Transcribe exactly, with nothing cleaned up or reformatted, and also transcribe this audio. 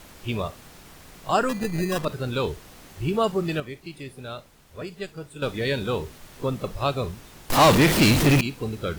బీమా ఆరోగ్య బీమా పథకంలో బీమా పొందిన వ్యక్తి చేసిన వైద్య ఖర్చుల వ్యయంలో కొంత భాగం ఆ వ్యక్తి తిరిగి పొందుతాడు.